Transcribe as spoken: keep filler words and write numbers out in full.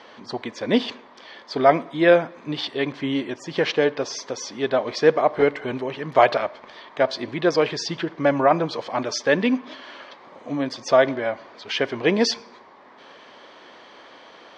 So geht es ja nicht. Solange ihr nicht irgendwie jetzt sicherstellt, dass, dass ihr da euch selber abhört, hören wir euch eben weiter ab. Gab es eben wieder solche Secret Memorandums of Understanding, um Ihnen zu zeigen, wer so Chef im Ring ist.